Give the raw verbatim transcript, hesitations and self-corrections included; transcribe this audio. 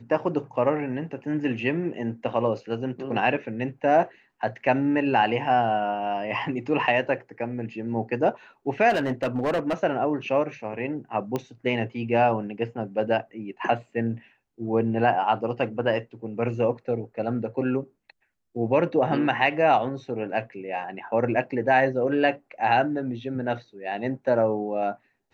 تاخد القرار ان انت تنزل جيم، انت خلاص لازم تكون عارف ان انت هتكمل عليها يعني طول حياتك تكمل جيم وكده. وفعلا انت بمجرد مثلا اول شهر شهرين هتبص تلاقي نتيجة، وان جسمك بدأ يتحسن، وان لا عضلاتك بدأت تكون بارزة اكتر والكلام ده كله. وبرضو اهم مم. حاجة عنصر الاكل، يعني حوار الاكل ده عايز اقول لك اهم من الجيم نفسه. يعني انت لو